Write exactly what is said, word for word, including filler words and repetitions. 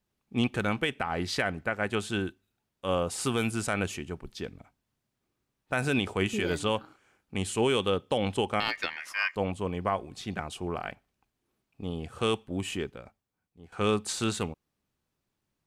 你可能被打一下，你大概就是呃四分之三的血就不见了。但是你回血的时候，你所有的动作，刚刚讲的动作，你把武器拿出来，你喝补血的，你喝吃什么，